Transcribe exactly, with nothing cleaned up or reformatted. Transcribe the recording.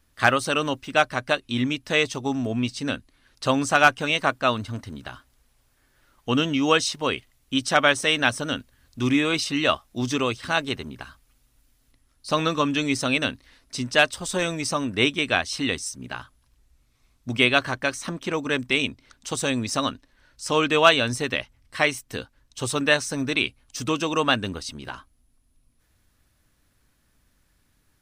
가로 세로 높이가 각각 일 미터에 조금 못 미치는 정사각형에 가까운 형태입니다. 오는 유월 십오일 이 차 발사에 나서는 누리호에 실려 우주로 향하게 됩니다. 성능 검증 위성에는 진짜 초소형 위성 네 개가 실려 있습니다. 무게가 각각 삼 킬로그램대인 초소형 위성은 서울대와 연세대, 카이스트, 조선대 학생들이 주도적으로 만든 것입니다.